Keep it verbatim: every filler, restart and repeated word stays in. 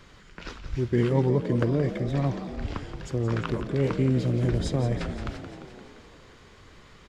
We'll be overlooking the lake as well, so we've got great views on the other side.